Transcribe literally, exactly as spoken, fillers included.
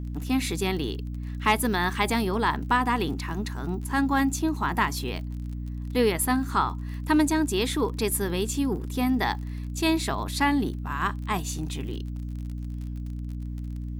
两天时间里，孩子们还将游览八达岭长城，参观清华大学。六月三号，他们将结束这次为期五天的牵手山里娃爱心之旅。